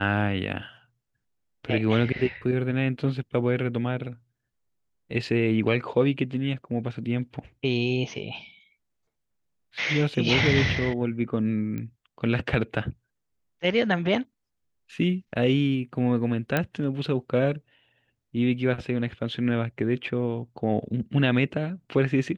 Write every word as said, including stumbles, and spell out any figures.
Ah, ya. Pero qué bueno que te pude ordenar entonces para poder retomar ese igual hobby que tenías como pasatiempo. Sí, sí. Sí, yo hace ¿Y poco, de hecho, volví con, con las cartas. serio también? Sí, ahí, como me comentaste, me puse a buscar y vi que iba a ser una expansión nueva, que de hecho, como un- una meta, por así decir,